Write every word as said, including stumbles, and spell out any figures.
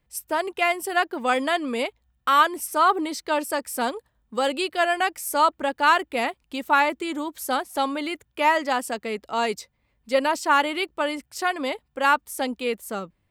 स्तन कैंसरक वर्णनमे आन सभ निष्कर्षक सङ्ग वर्गीकरणक सब प्रकारकेँ किफायती रूपसँ सम्मिलित कयल जा सकैत अछि, जेना शारीरिक परीक्षणमे प्राप्त सङ्केतसभ।